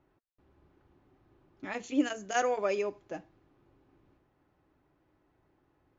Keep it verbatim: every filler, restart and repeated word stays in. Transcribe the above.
афина здорово епта